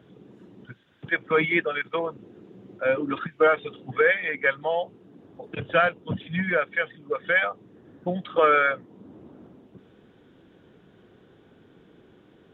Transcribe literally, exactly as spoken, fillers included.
de se déployer dans les zones euh, où le Hezbollah se trouvait, et également pour que Tsahal continue à faire ce qu'il doit faire contre, euh,